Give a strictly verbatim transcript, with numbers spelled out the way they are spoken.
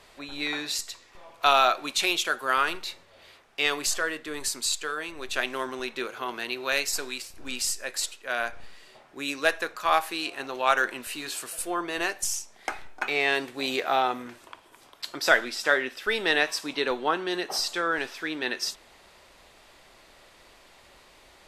we used, uh, we changed our grind, and we started doing some stirring, which I normally do at home anyway. So we we uh, we let the coffee and the water infuse for four minutes, and we um, I'm sorry, we started three minutes. We did a one minute stir and a three minute stir.